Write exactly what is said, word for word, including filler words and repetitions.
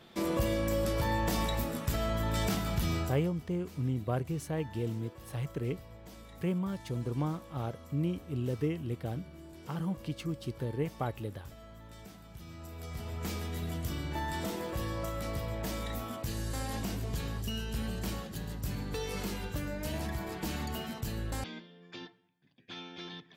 ᱛᱟᱭᱚᱢᱛᱮ ᱩᱱᱤ ᱵᱟᱨᱜᱮᱥᱟᱭ ᱜᱮᱞ ᱢᱤᱛ ᱥᱟᱹᱦᱤᱛᱨᱮ ᱯᱨᱮᱢᱟ ᱪᱚᱱᱫᱨᱚᱢᱟ ᱟᱨ ᱱᱤ ᱤᱞᱞᱟᱫᱮ ᱞᱮᱠᱟᱱ ᱟᱨᱦᱚᱸ ᱠᱤᱪᱷᱩ ᱪᱤᱛᱟᱹᱨ ᱨᱮᱭ ᱯᱟᱴ ᱞᱮᱫᱟ ᱾